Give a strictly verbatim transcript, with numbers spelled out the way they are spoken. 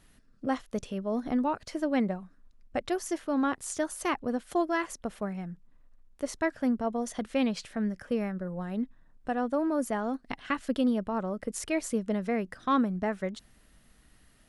left the table, and walked to the window. But Joseph Wilmot still sat with a full glass before him. The sparkling bubbles had vanished from the clear amber wine, but although Moselle, at half a guinea a bottle, could scarcely have been a very common beverage,